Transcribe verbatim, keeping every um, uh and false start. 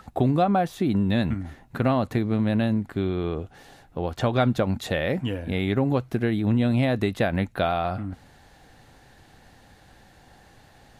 공감할 수 있는 음. 그런 어떻게 보면은 그 어, 저감 정책 예. 예, 이런 것들을 운영해야 되지 않을까. 음.